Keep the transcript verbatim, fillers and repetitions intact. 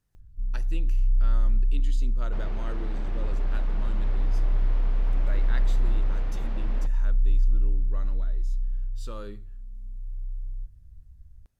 I think um, the interesting part about my rules as well as at the moment is they actually are tending to have these little runaways. So